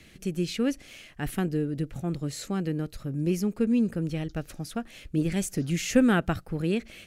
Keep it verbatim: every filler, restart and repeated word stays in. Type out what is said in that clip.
des choses afin de, de prendre soin de notre maison commune, comme dirait le pape François, mais il reste du chemin à parcourir.